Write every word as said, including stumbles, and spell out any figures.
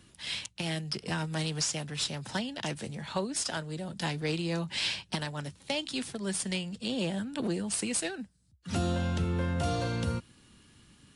And uh, my name is Sandra Champlain. I've been your host on We Don't Die Radio, and I want to thank you for listening, and we'll see you soon.